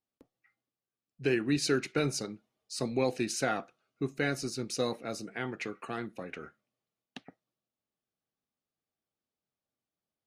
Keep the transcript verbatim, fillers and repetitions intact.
They research Benson, some wealthy sap who fancies himself as an amateur crime fighter.